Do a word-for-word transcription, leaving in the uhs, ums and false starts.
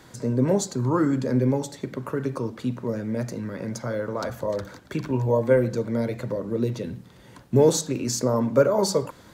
The most rude and the most hypocritical people I've met in my entire life are people who are very dogmatic about religion. Mostly Islam, but also